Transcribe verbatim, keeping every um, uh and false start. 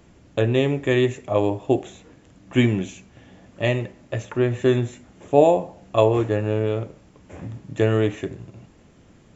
a name carries our hopes, dreams, and aspirations for our generation